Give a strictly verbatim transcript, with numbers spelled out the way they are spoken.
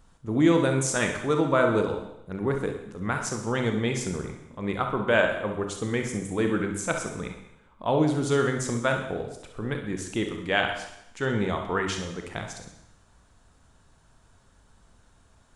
The wheel then sank little by little, and with it the massive ring of masonry, on the upper bed of which the masons labored incessantly, always reserving some vent holes to permit the escape of gas during the operation of the casting.